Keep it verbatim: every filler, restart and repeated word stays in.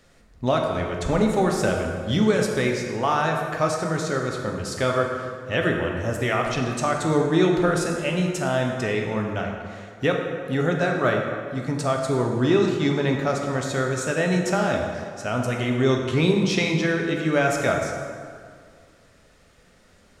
Luckily, with twenty-four seven U S-based live customer service from Discover, everyone has the option to talk to a real person anytime, day or night. Yep, you heard that right. You can talk to a real human in customer service at any time. Sounds like a real game changer if you ask us.